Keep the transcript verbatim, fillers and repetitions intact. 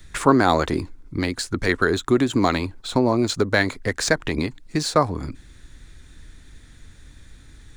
Formality makes the paper as good as money so long as the bank accepting it is solvent.